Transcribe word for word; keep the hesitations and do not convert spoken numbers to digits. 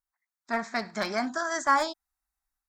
Perfecto, y entonces ahí